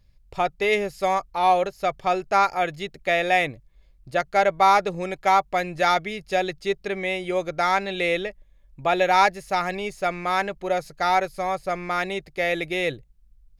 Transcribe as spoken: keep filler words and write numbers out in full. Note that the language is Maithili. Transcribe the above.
फतेहसँ आओर सफलता अर्जित कयलनि, जकर बाद हुनका पंजाबी चलचित्रमे योगदान लेल बलराज साहनी सम्मान पुरस्कारसँ सम्मानित कयल गेल।